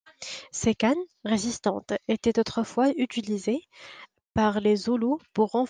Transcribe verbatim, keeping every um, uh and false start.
Ces cannes résistantes étaient autrefois utilisées par les Zoulous pour renforcer